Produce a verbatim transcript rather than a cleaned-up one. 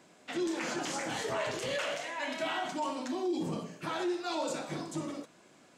Do is just stay right here, and God's going to move. How do you know? As I come to the